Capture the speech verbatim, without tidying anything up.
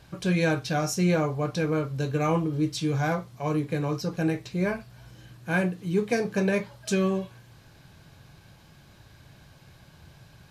to your chassis or whatever the ground which you have, or you can also connect here, and you can connect to